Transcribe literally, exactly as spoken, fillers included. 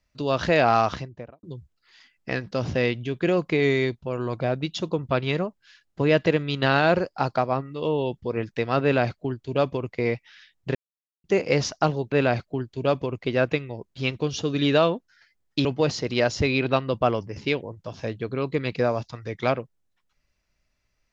tatuaje a gente random. Entonces, yo creo que por lo que has dicho, compañero, voy a terminar acabando por el tema de la escultura porque realmente es algo de la escultura porque ya tengo bien consolidado y no pues sería seguir dando palos de ciego. Entonces, yo creo que me queda bastante claro.